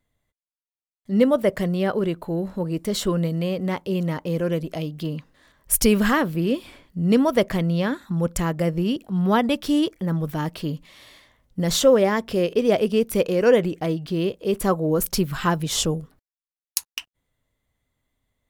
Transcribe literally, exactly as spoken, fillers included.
Nĩ mũthekania ũrĩkũ ũgĩte show nene na ĩna eroreri aingĩ? Steve Harvey nĩ mũthekania, mũtangathi, mwandĩki na mũthaki. Na show yake ĩrĩa ĩgĩte eroreri aingĩ ĩtagwo Steve Harvey Show.